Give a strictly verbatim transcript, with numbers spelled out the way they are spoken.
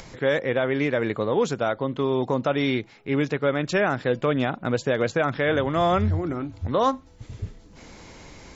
erabili erabiliko dugu, eta kontu kontari ibilteko hementxe, Angel Toña, besteak beste, Angel, egunon? Egunon. Ondo?